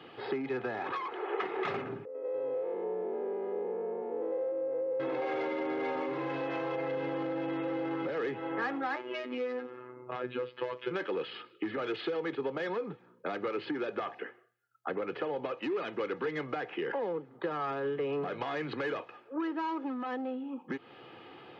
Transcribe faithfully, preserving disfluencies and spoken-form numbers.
See to that. Mary? I'm right here, dear. I just talked to Nicholas. He's going to sail me to the mainland, and I'm going to see that doctor. I'm going to tell him about you, and I'm going to bring him back here. Oh, darling. My mind's made up. Without money?